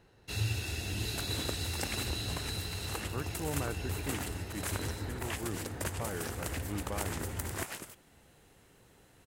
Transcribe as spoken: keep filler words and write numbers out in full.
Virtual Magic Kingdom features a single room inspired by the Blue Bayou.